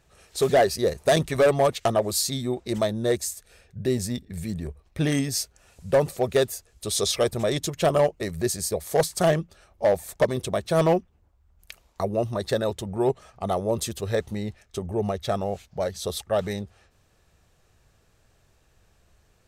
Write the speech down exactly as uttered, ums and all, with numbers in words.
So guys, yeah, thank you very much, and I will see you in my next Daisy video. Please don't forget to subscribe to my YouTube channel. If this is your first time of coming to my channel, I want my channel to grow, and I want you to help me to grow my channel by subscribing